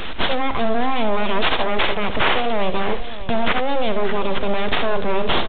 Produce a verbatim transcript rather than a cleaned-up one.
She went a mile later towards the scenery there. There was a new neighborhood of the natural bridge.